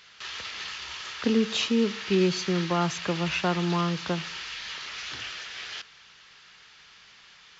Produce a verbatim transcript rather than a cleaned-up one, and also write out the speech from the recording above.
включи песню баскова шарманка